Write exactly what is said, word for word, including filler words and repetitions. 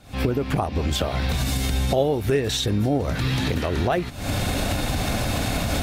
where the problems are. All this and more in the Light